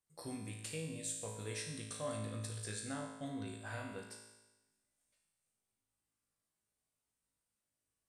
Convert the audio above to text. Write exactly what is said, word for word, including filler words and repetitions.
Kumbikani's population declined until it is now only a hamlet.